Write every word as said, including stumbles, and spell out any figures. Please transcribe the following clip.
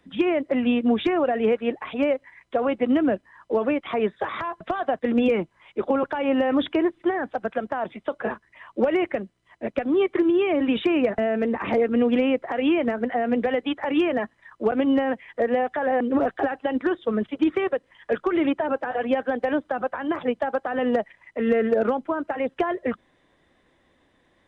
ديان اللي مجاوره لهذه الاحياء كوادي النمر وواد حي الصحه فاضت المياه. يقول القائل مشكله سنه صبت الامطار في سكره، ولكن كميه المياه اللي جايه من من ولايه اريانا من من بلديه اريانا ومن قلعه الاندلس ومن سيدي ثابت، الكل اللي تهبط على رياض الاندلس، تهبط على النحل، تهبط على الرومبوان تاع الاسكال،